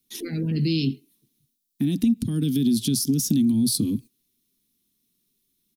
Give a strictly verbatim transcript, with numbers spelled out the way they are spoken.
That's where I want to be. And I think part of it is just listening also.